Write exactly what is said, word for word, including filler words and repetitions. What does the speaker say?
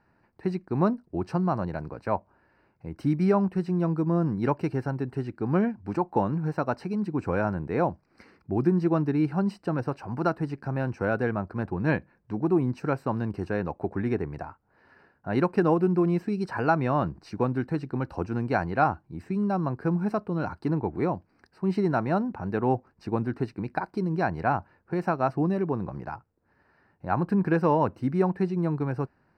퇴직금은 오천만 원이라는 거죠. 디비형 퇴직연금은 이렇게 계산된 퇴직금을 무조건 회사가 책임지고 줘야 하는데요. 모든 직원들이 현 시점에서 전부 다 퇴직하면 줘야 될 만큼의 돈을 누구도 인출할 수 없는 계좌에 넣고 굴리게 됩니다. 이렇게 넣어둔 돈이 수익이 잘 나면 직원들 퇴직금을 더 주는 게 아니라 이 수익 난 만큼 회사 돈을 아끼는 거고요. 손실이 나면 반대로 직원들 퇴직금이 깎이는 게 아니라 회사가 손해를 보는 겁니다. 아무튼 그래서 디비형 퇴직연금에서